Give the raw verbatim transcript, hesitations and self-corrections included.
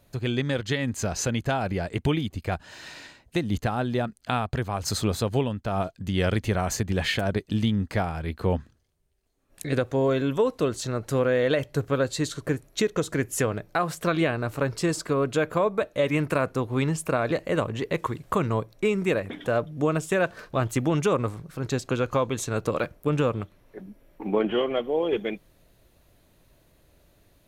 che l'emergenza sanitaria e politica dell'Italia ha prevalso sulla sua volontà di ritirarsi e di lasciare l'incarico. E dopo il voto, il senatore eletto per la circoscrizione australiana Francesco Jacob è rientrato qui in Australia ed oggi è qui con noi in diretta. Buonasera, anzi buongiorno Francesco Jacob, il senatore. Buongiorno. Buongiorno a voi e ben